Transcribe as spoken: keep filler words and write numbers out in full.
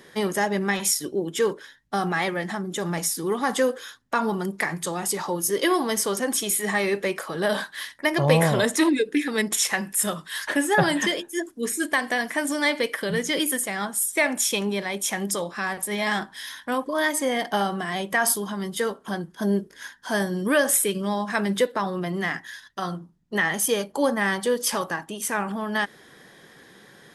没有在那边卖食物，就呃马来人他们就卖食物的话，就帮我们赶走那些猴子，因为我们手上其实还有一杯可乐，那个杯可乐哦，就没有被他们抢走，可是他们就一直虎视眈眈的看住那一杯可乐，就一直想要向前也来抢走它这样。然后过后那些呃马来大叔他们就很很很热心哦，他们就帮我们拿嗯、拿一些棍啊，就敲打地上，然后那。